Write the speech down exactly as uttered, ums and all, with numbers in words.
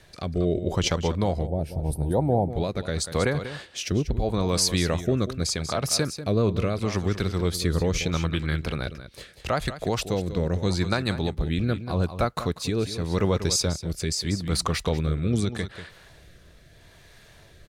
Або у хоча б одного вашого знайомого була така історія, що ви поповнили свій рахунок на сім-картці, але одразу ж витратили всі гроші на мобільний інтернет. Трафік коштував дорого, з'єднання було повільним, але так хотілося вирватися у цей світ безкоштовної музики,